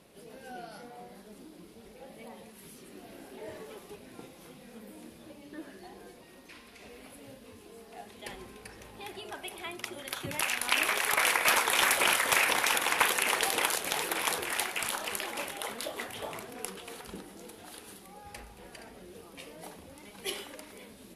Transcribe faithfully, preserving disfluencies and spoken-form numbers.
Can you give a big hand to the children and mommy?